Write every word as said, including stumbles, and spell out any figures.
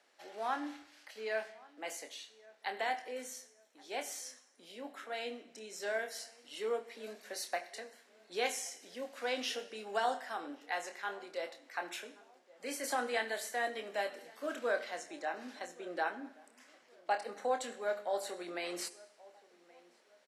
one clear message, and that is, yes, Ukraine deserves European perspective. Yes, Ukraine should be welcomed as a candidate country. This is on the understanding that good work has been done, has been done, but important work also remains.